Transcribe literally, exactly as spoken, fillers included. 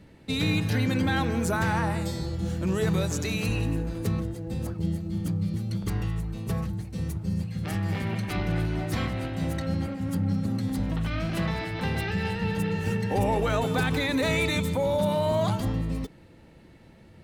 Dreaming mountains high and rivers deep. Oh, well, back in eighty-four